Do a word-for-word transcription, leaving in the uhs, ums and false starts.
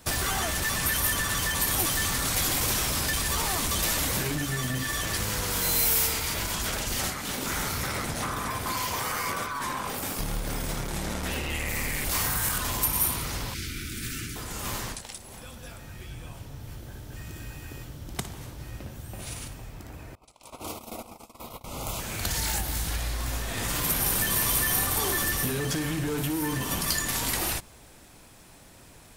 Я тебе видео.